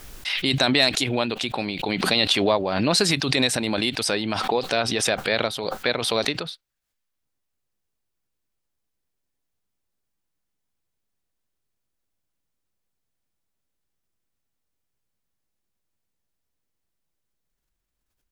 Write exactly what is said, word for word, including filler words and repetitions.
Y también aquí jugando aquí con mi, con mi pequeña chihuahua. No sé si tú tienes animalitos ahí, mascotas, ya sea perras o, perros o gatitos.